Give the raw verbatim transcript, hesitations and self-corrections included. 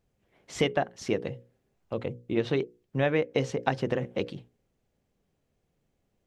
Z siete. Ok. Y yo soy nueve S H tres X.